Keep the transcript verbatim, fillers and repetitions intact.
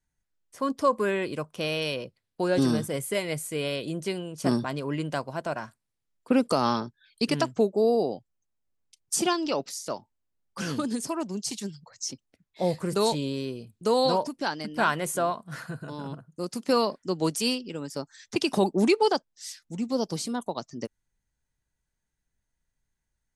손톱을 이렇게 응, 보여주면서 에스엔에스에 인증샷 응. 많이 올린다고 하더라. 그러니까 이렇게 딱 응, 보고 칠한 게 없어. 응. 그러면은 서로 눈치 주는 거지. 어, 너, 그렇지. 너 너 투표 안 투표 했나? 안 응. 했어? 어, 너 투표, 너 뭐지? 이러면서. 특히 거, 우리보다, 우리보다 더 심할 것 같은데.